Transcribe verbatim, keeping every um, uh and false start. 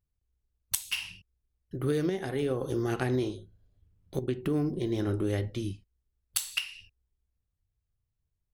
Dwe me aryo i mwaka ni obitum i nino dwe adi?